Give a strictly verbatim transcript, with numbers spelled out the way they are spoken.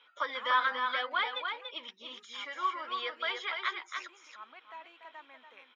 Qelbeɣ n lawan ideg yettecrurud yiṭij am tsekla.